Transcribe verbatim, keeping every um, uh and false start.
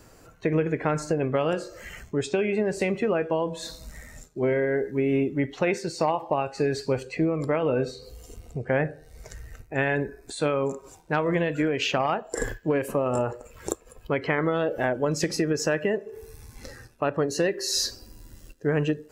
take a look at the constant umbrellas. We're still using the same two light bulbs, where we replace the soft boxes with two umbrellas, okay? And so now we're gonna do a shot with uh, my camera at one sixtieth of a second, five point six, three hundred